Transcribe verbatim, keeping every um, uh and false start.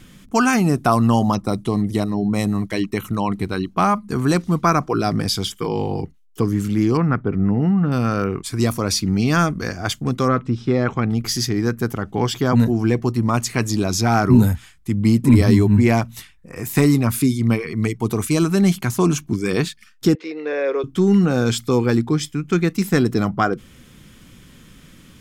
Πολλά είναι τα ονόματα των διανοουμένων καλλιτεχνών και τα λοιπά. Βλέπουμε πάρα πολλά μέσα στο το βιβλίο να περνούν σε διάφορα σημεία. Ας πούμε τώρα τυχαία έχω ανοίξει τη σελίδα τετρακόσια, ναι, που βλέπω τη Μάτση Χατζηλαζάρου, ναι, την πίτρια, mm-hmm. η οποία θέλει να φύγει με, με υποτροφία, αλλά δεν έχει καθόλου σπουδές, και την ρωτούν στο Γαλλικό Ινστιτούτο γιατί θέλετε να πάρετε